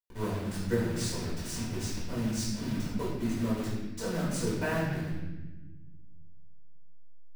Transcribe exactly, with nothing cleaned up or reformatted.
Brian was very sorry to see this unsweet, but his night turn out so badly.